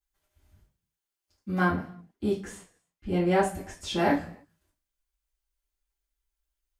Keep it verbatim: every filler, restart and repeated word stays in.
Mamy x pierwiastek z trzech